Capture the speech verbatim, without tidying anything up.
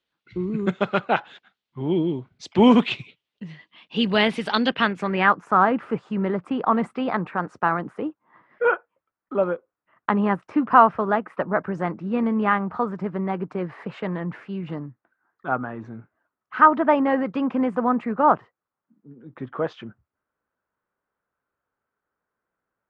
Ooh. Ooh, spooky. He wears his underpants on the outside for humility, honesty, and transparency. Love it. And he has two powerful legs that represent yin and yang, positive and negative, fission and fusion. Amazing. How do they know that Dinkin is the one true God? Good question.